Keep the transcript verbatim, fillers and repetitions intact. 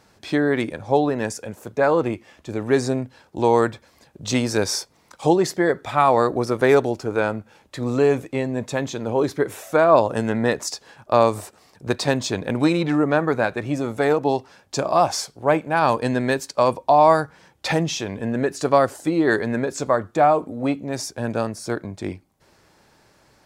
purity and holiness and fidelity to the risen Lord Jesus. Holy Spirit power was available to them to live in the tension. The Holy Spirit fell in the midst of the tension. And we need to remember that, that He's available to us right now in the midst of our tension, in the midst of our fear, in the midst of our doubt, weakness, and uncertainty.